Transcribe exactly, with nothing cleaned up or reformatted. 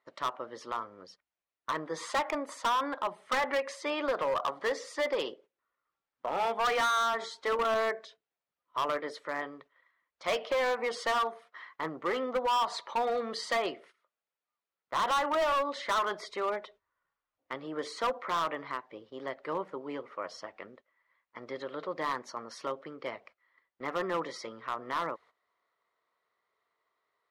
the top of his lungs. "I'm the second son of Frederick Seelittle of this city." "Bon voyage, Stuart," hollered his friend. "Take care of yourself and bring the Wasp home safe." "That I will," shouted Stuart. And he was so proud and happy he let go of the wheel for a second and did a little dance on the sloping deck, never noticing how narrow